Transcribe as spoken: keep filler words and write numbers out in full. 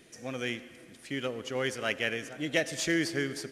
One of the few little joys that I get is you get to choose who